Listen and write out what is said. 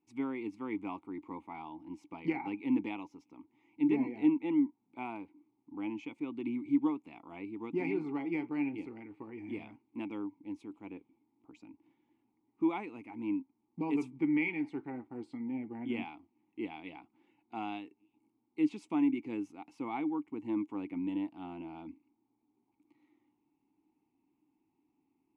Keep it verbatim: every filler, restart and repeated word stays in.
It's very it's very Valkyrie profile inspired, yeah. like in the battle system. And didn't yeah, yeah. and, and uh, Brandon Sheffield did he he wrote that right? He wrote yeah the he was the right yeah Brandon's yeah. the writer for it yeah, yeah. yeah another insert credit person who I like I mean well the, the main insert credit person yeah Brandon yeah yeah yeah uh, it's just funny because uh, so I worked with him for like a minute on uh,